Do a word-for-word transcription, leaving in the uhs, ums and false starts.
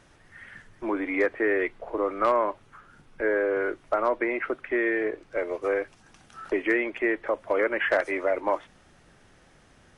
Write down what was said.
مدیریت کرونا بنا به این شد که در واقع به جای اینکه تا پایان شهریور ماه